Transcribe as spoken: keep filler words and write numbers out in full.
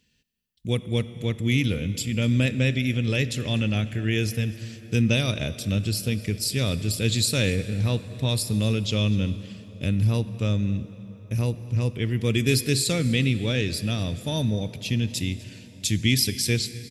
what what what we learned, you know, may, maybe even later on in our careers than than they are at. And I just think it's yeah, just as you say, help pass the knowledge on and and help um, help help everybody. There's there's so many ways now, far more opportunity to be successful.